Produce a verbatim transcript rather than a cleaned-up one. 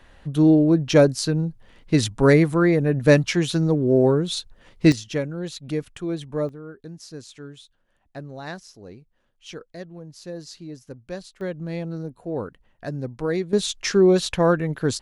duel with Judson, his bravery and adventures in the wars, his generous gift to his brother and sisters, and lastly, Sir Edwin says he is the best read man in the court, and the bravest, truest heart in Christendom.